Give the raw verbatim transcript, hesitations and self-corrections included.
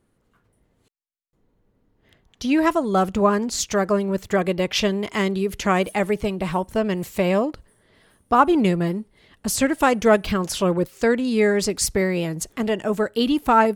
Do you have a loved one struggling with drug addiction and you've tried everything to help them and failed? Bobby Newman, a certified drug counselor with thirty years experience and an over eighty-five